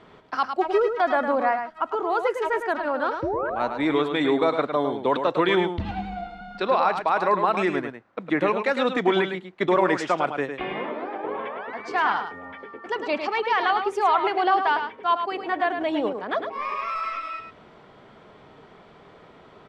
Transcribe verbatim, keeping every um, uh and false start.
आपको क्यों इतना दर्द हो रहा है? आप तो रोज एक्सरसाइज करते हो ना? माधवी, रोज मैं योगा करता हूँ, दौड़ता थोड़ी हूँ। चलो आज पांच राउंड मार लिए मैंने, अब जेठा को क्या जरूरत थी बोलने की कि दो राउंड एक्स्ट्रा मारते हैं? अच्छा, मतलब जेठा भाई के अलावा किसी और ने बोला होता तो आपको इतना दर्द नहीं होता ना?